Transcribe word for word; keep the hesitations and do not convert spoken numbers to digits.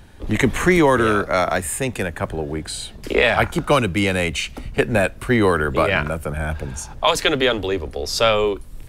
You can pre-order, yeah. uh, I think, in a couple of weeks. Yeah. I keep going to B and H, hitting that pre-order button, yeah. nothing happens. Oh, it's going to be unbelievable. So